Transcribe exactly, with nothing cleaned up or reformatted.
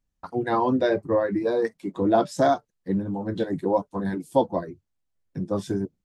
una onda de probabilidades que colapsa en el momento en el que vos pones el foco ahí. Entonces,